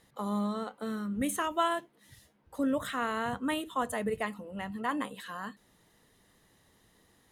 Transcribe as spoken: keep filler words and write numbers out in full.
อ๋อ เอ่อ ไม่ทราบว่า คุณลูกค้าไม่พอใจบริการของโรงแรมทางด้านไหนคะ?